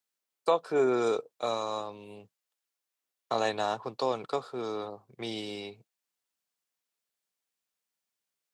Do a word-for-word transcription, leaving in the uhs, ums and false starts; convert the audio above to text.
ก็คือ เอ่อ อะไรนะคุณต้น ก็คือมี